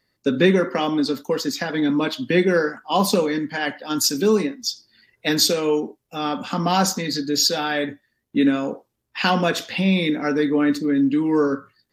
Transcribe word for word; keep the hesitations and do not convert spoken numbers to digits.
The bigger problem is, of course, it's having a much bigger also impact on civilians. And so uh, Hamas needs to decide, you know, how much pain are they going to endure